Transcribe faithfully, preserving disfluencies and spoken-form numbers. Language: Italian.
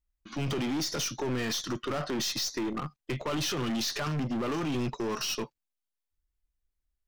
punto di vista su come è strutturato il sistema e quali sono gli scambi di valori in corso.